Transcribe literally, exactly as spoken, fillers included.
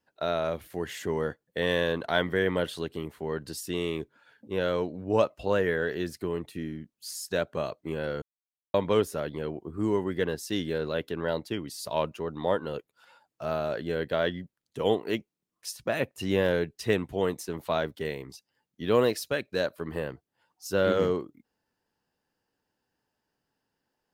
Uh, for sure, and I'm very much looking forward to seeing, you know, what player is going to step up, you know, on both sides. You know, who are we gonna see? You know, like in round two, we saw Jordan Martinook, uh, you know, a guy you don't expect, you know, ten points in five games. You don't expect that from him. Mhm. So